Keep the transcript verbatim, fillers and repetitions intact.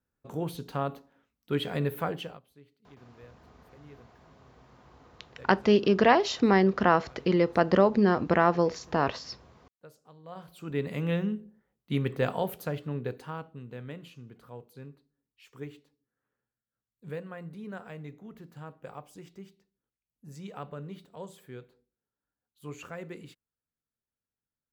große Tat durch eine falsche Absicht ihren Wert verlieren kann. А ты играешь в Майнкрафт или подробно Бравл Старс? Dass Allah zu den Engeln, die mit der Aufzeichnung der Taten der Menschen betraut sind, spricht: Wenn mein Diener eine gute Tat beabsichtigt, sie aber nicht ausführt, so schreibe ich